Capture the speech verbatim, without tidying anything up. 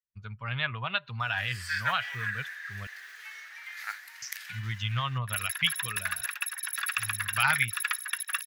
contemporánea lo van a tomar a él, ¿no? A Schoenberg, como el Luigi Nono, Dalla Piccola, eh, Babbitt.